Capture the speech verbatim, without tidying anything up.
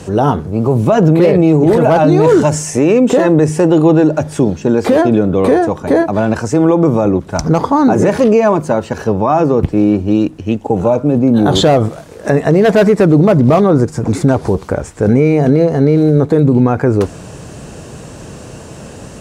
עולם. היא גובה דמי ניהול על נכסים שהם בסדר גודל עצום, של עשרה טריליון דולר לצורך העניין, אבל הנכסים לא בבעלותה. נכון. אז איך הגיע המצב שהחברה הזאת היא קובעת מדיניות? עכשיו, אני נתתי את הדוגמה, דיברנו על זה קצת לפני הפודקאסט. אני נותן דוגמה כזאת.